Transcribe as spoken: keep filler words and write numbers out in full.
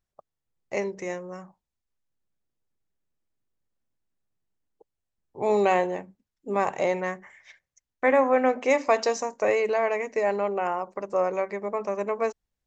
Entiendo. Un año. Maena. Pero bueno, qué facha hasta ahí. La verdad que estoy anonada por todo lo que me contaste. No pensé